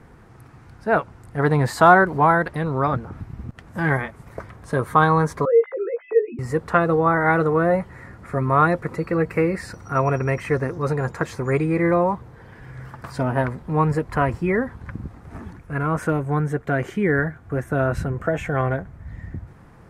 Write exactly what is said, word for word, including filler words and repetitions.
So, everything is soldered, wired, and run. Alright, so final installation, make sure that you zip tie the wire out of the way. For my particular case, I wanted to make sure that it wasn't going to touch the radiator at all. So I have one zip tie here, and I also have one zip tie here with uh, some pressure on it